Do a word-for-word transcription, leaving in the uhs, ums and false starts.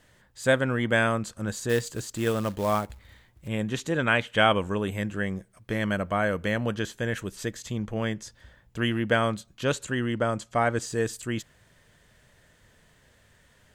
Seven rebounds, an assist, a steal, and a block, and just did a nice job of really hindering Bam Adebayo. Bam would just finish with sixteen points, three rebounds, just three rebounds, five assists, three